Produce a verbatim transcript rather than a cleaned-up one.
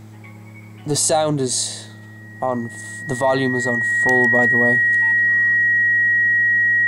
The sound is on, f the volume is on full, by the way.